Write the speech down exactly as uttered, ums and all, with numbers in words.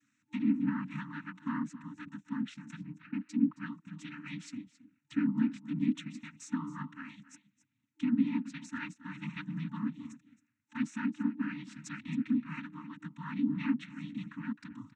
It is not, however, plausible that the functions of inheriting growth and generation, through which the nature's head soul operates, can be exercised by the heavenly bodies, for such operations are incompatible with the body naturally incorruptible.